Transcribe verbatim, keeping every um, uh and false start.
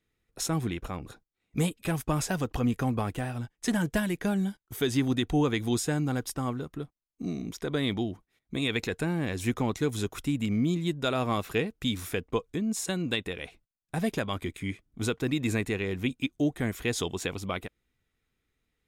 sans vous les prendre. Mais quand vous pensez à votre premier compte bancaire, tu sais, dans le temps à l'école, là, vous faisiez vos dépôts avec vos scènes dans la petite enveloppe, là. Hum, c'était bien beau. Mais avec le temps, à ce vieux compte-là vous a coûté des milliers de dollars en frais, puis vous ne faites pas une scène d'intérêt. Avec la Banque Q, vous obtenez des intérêts élevés et aucun frais sur vos services bancaires.